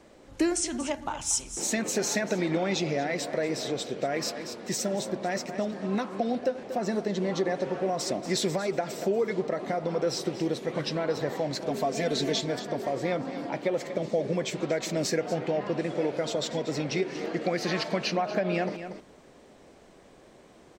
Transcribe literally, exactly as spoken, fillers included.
do repasse. cento e sessenta milhões de reais para esses hospitais, que são hospitais que estão na ponta fazendo atendimento direto à população. Isso vai dar fôlego para cada uma das estruturas para continuar as reformas que estão fazendo, os investimentos que estão fazendo, aquelas que estão com alguma dificuldade financeira pontual poderem colocar suas contas em dia e com isso a gente continuar caminhando.